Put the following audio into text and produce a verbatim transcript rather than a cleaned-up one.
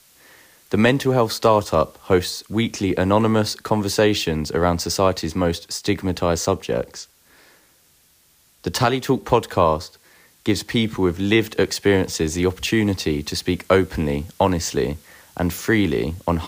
The Mental Health Startup hosts weekly anonymous conversations around society's most stigmatised subjects. The Tally Talk podcast gives people with lived experiences the opportunity to speak openly, honestly, and freely on